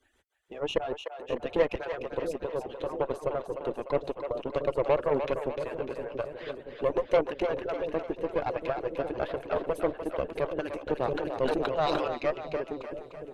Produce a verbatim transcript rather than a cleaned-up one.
يا باشا انت كده كده كنت بس كده محترمه، بس انا كنت فكرت في الموضوع ده كذا مره وكان في زياده باذن الله. لان انت انت كده كده محتاج تتفق على كام، في الاخر في الاول مثلا بتبدا بكام ثلاثين قطعه، ثلاثين قطعه على كام كده.